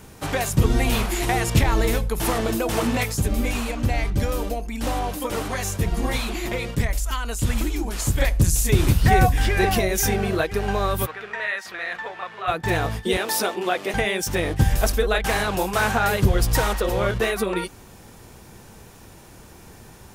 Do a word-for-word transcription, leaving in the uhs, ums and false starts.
Best believe, ask Khaled, he'll confirm it, no one next to me. I'm that good, won't be long for the rest degree. Apex, honestly, who you expect to see? Yeah, they can't see me like a motherfucking mask, man. Hold my block down, yeah, I'm something like a handstand. I spit like I am on my high horse, Tonto or dance on the